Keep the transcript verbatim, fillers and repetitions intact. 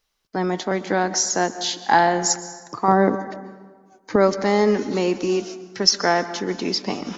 Inflammatory drugs such as carprofen may be prescribed to reduce pain.